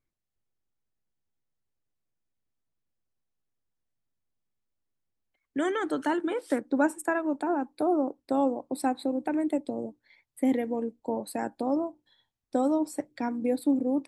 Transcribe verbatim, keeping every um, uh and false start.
No, no, totalmente. Tú vas a estar agotada, todo, todo, o sea, absolutamente todo se revolcó, o sea, todo, todo se cambió su ruta